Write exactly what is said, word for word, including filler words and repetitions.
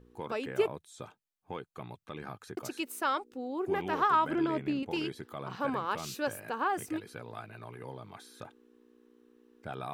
korkea otsa, hoikka, mutta lihaksikas. Chikitsam purnatah avrunooti iti aham ashvastah asmi. Mikäli sellainen oli olemassa. Tällä